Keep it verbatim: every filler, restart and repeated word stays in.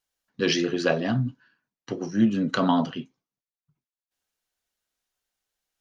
de Jérusalem, pourvu d'une commanderie.